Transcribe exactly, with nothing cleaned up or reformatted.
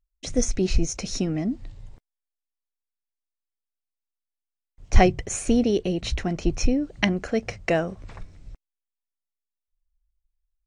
the species to human. Type C D H twenty-two and click Go.